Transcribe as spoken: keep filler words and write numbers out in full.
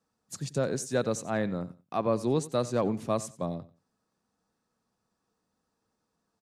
Schiedsrichter ist ja das eine, aber so ist das ja unfassbar.